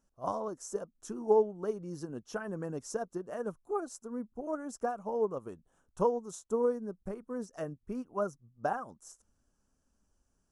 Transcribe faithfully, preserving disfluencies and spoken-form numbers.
All except two old ladies and a Chinaman accepted, and of course the reporters got hold of it, told the story in the papers, and Pete was bounced.